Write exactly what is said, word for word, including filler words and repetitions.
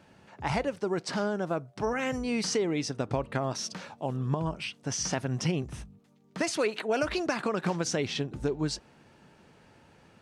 ahead of the return of a brand new series of the podcast on March the seventeenth. This week, we're looking back on a conversation that was